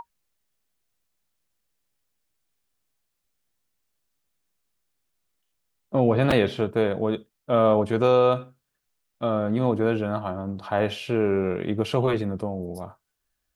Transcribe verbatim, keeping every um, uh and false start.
嗯，我现在也是，对，我，呃，我觉得，呃，因为我觉得人好像还是一个社会性的动物吧，